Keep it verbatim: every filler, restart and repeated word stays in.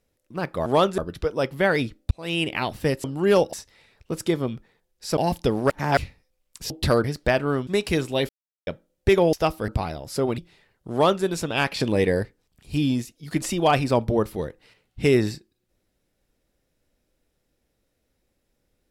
not garbage, runs garbage, but like very plain outfits. Some real, let's give him some off the rack turd, his bedroom, make his life a big old stuffer pile. So when he runs into some action later, he's, you can see why he's on board for it. His